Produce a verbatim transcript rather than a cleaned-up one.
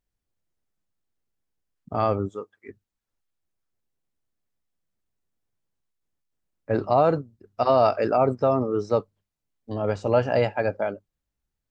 اه بالظبط كده. الارض اه الارض طبعا بالظبط، ما بيحصلهاش اي حاجه فعلا.